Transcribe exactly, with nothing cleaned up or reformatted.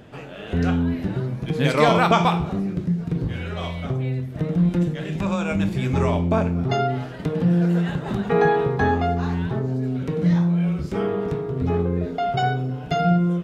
Du ska, ska rapa. rapa. Ska du rapa? Ska ni få höra när Finn rapar?